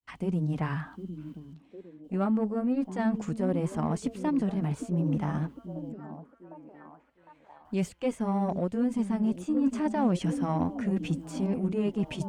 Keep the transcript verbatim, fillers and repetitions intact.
받으리니라. 요한복음 일 장 구 절에서 십삼 절의 말씀입니다. 예수께서 어두운 세상에 친히 찾아오셔서 그 빛을 우리에게 비추